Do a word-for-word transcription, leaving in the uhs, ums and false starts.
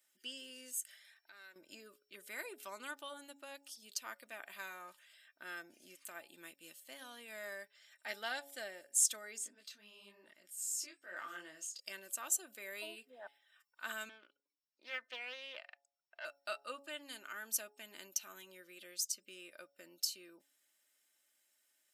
bees. Um, you, you're very vulnerable in the book. You talk about how um, you thought you might be a failure. I love the stories in between. It's super honest, and it's also very, um, you're very uh, open and arms open and telling your readers to be open to